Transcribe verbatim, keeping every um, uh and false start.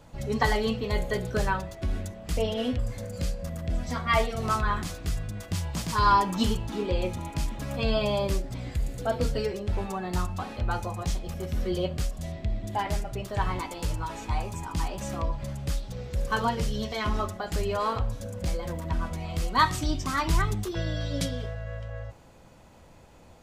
Yun talaga yung tinadtad ko ng paint. Tsaka yung mga uh, gilid-gilid. And patutuyuin ko muna ng konti bago ko siya i-flip para mapinturahan natin yung mga sides. Okay, so habang naghihintay ako magpatuyo, lalaro muna kami ni Maxi tsaka ni Hanky!